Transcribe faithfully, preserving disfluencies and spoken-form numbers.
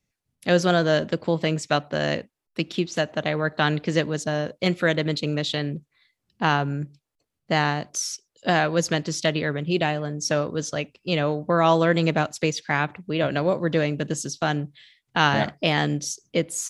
It was one of the the cool things about the the CubeSat that I worked on, because it was a infrared imaging mission um, that uh, was meant to study urban heat islands. So it was like, you know, we're all learning about spacecraft. We don't know what we're doing, but this is fun. Uh, yeah. And it's